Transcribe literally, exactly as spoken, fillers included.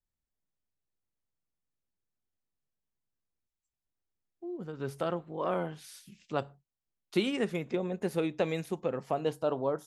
Uh, desde Star Wars. La... Sí, definitivamente soy también súper fan de Star Wars.